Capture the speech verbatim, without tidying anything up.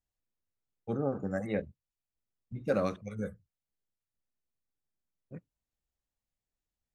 おるわけないやん。見たらわかるやん。